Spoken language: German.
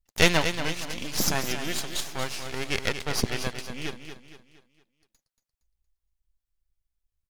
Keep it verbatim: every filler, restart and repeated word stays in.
Dennoch möchte ich seine Lösungsvorschläge etwas relativieren.